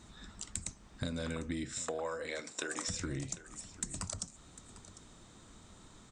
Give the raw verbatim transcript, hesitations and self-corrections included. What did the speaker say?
And then it would be four and thirty-three.